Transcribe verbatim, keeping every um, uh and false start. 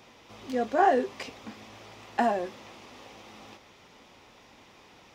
You're broke? Oh.